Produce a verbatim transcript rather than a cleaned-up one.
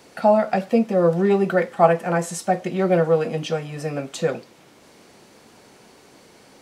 color. I think they're a really great product, and I suspect that you're going to really enjoy using them too.